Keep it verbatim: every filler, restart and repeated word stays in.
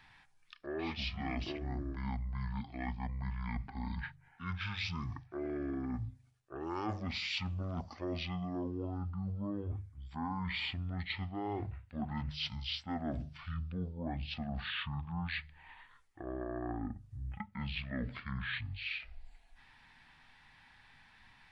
I suggested it be a media, like a medium page. Interesting. Uh, I have a similar closet that I want to do, bro. Very similar to that, but it's instead of people or instead of shooters, uh, it's locations.